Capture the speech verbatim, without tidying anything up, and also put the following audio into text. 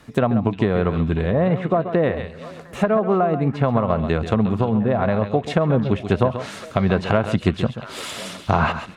들 한번 볼게요. 여러분들의 휴가 때 패러글라이딩 체험하러 간대요. 저는 무서운데 아내가 꼭 체험해보고 싶대서 갑니다. 잘할 수 있겠죠? 아,